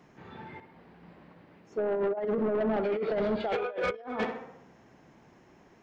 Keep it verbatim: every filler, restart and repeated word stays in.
So guys in लोगों ने already training चालू कर दिया।